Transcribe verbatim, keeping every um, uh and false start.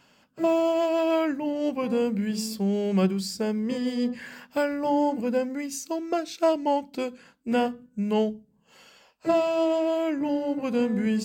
À l'ombre d'un buisson, ma douce amie, à l'ombre d'un buisson, ma charmante Nanon. À l'ombre d'un buisson,